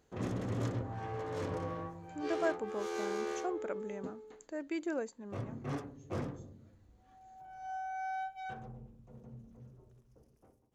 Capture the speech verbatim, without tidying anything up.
Ну давай поболтаем. В чем проблема? Ты обиделась на меня?